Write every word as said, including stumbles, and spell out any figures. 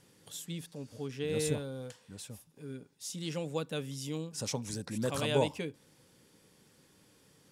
suivre ton projet. Bien sûr, euh, bien sûr. Euh, si les gens voient ta vision, sachant que vous êtes les maîtres à bord. Avec eux.